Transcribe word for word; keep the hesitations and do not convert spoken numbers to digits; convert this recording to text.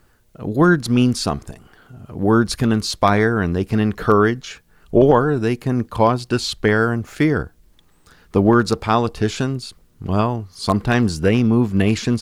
Uh, words mean something. Uh, words can inspire and they can encourage, or they can cause despair and fear. The words of politicians, well, sometimes they move nations